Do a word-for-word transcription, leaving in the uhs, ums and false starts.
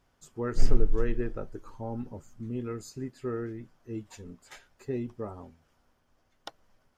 Were celebrated at the home of Miller's literary agent, Kay Brown.